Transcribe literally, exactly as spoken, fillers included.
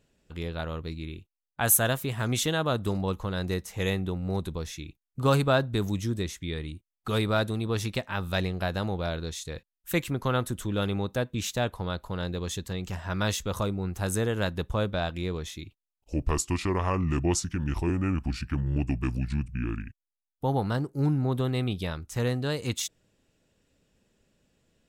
قرار بگیری. از طرفی همیشه نباید دنبال کننده ترند و مد باشی. گاهی باید به وجودش بیاری. گاهی باید اونی باشی که اولین قدمو برداشته. فکر میکنم تو طولانی مدت بیشتر کمک کننده باشه تا اینکه همش بخوای منتظر رد پای بقیه باشی. خب پس تو چرا هر لباسی که میخوای نمیپوشی که مدو به وجود بیاری؟ بابا من اون مدو نمیگم. ترندای اج